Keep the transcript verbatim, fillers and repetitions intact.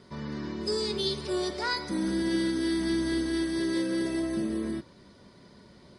海深く